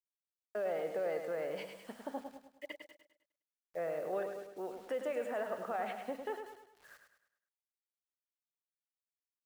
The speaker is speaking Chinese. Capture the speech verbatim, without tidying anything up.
对对对，对我我对这个猜的很快。